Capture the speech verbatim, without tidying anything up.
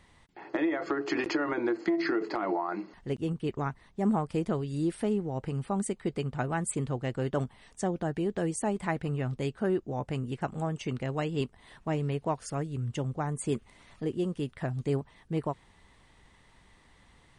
Any effort to determine the future of Taiwan. 酈英傑話：任何企圖以非和平方式決定台灣前途嘅舉動，就代表對西太平洋地區和平以及安全嘅威脅，為美國所嚴重關切。酈英傑強調，美國